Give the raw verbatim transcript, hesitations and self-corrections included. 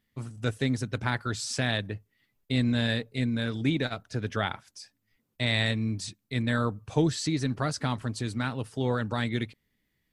of the things that the Packers said in the in the lead up to the draft. And in their postseason press conferences, Matt LaFleur and Brian Gutekunst